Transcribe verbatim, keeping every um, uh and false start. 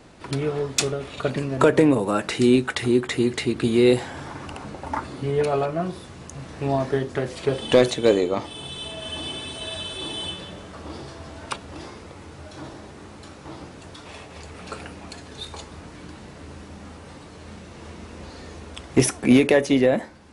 ये होल थोड़ा cutting cutting होगा। ठीक ठीक ठीक ठीक। ये ये वाला ना वहाँ पे टच कर टच करेगा। इस ये क्या चीज़ है?